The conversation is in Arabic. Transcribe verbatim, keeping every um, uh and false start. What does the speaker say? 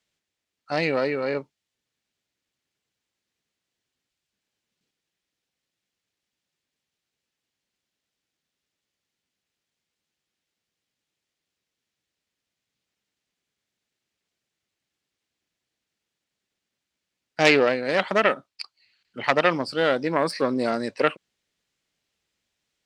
أيوه، أيوه، أيوه. أيوه، أيوه. هي الحضارة الحضارة المصرية القديمة أصلًا يعني التاريخ